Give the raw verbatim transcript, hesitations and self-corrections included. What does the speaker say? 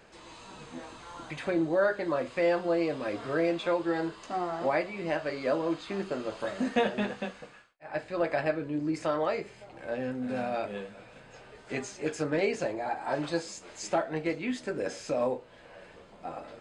Between work and my family and my grandchildren, uh, why do you have a yellow tooth in the front? I feel like I have a new lease on life, and uh, yeah. it's it's amazing. I, I'm just starting to get used to this. So uh,